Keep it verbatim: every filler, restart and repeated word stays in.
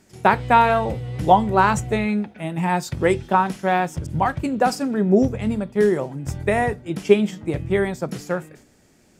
Tactile, long-lasting, and has great contrast. Marking doesn't remove any material. Instead, it changes the appearance of the surface.